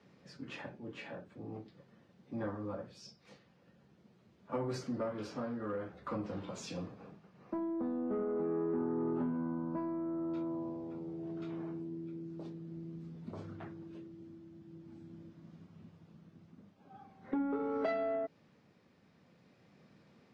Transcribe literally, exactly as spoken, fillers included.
which, ha which happen in our lives. Augustin Barrios Mangere, Contemplación.